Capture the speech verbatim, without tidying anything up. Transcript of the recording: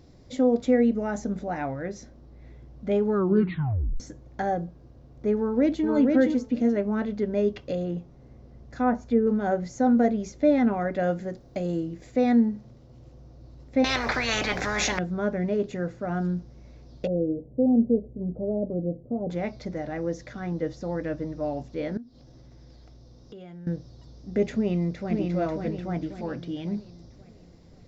cherry blossom flowers. They were original. Uh, they were originally Origin- purchased because I wanted to make a costume of somebody's fan art of a fan fan created version of Mother Nature from a fan fiction collaborative project that I was kind of sort of involved in in between twenty twelve and twenty fourteen.